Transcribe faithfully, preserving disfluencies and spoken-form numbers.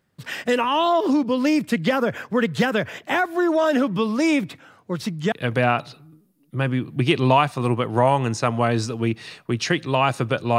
And all who believed together were together. Everyone who believed were together. About maybe we get life a little bit wrong in some ways, that we, we treat life a bit like